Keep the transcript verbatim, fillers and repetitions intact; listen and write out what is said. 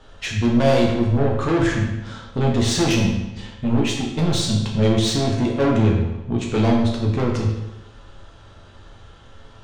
should be made with more caution than a decision in which the innocent may receive the odium which belongs to the guilty.